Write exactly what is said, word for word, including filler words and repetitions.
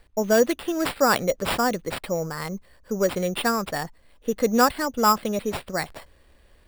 Although the king was frightened at the sight of this tall man, who was an enchanter, he could not help laughing at his threat.